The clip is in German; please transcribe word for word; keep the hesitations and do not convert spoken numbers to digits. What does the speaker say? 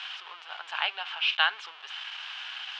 so unser, unser eigener Verstand so ein bisschen